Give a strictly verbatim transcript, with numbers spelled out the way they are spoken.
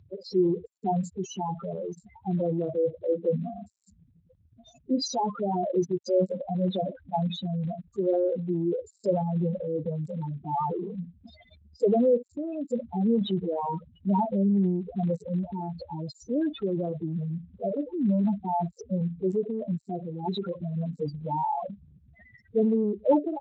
to sense the chakras and their level of openness. Each chakra is the source of energetic function for the surrounding organs in our body. So when we experience an energy block, not only can this impact our spiritual well-being, but it can manifest in physical and psychological elements as well. When we open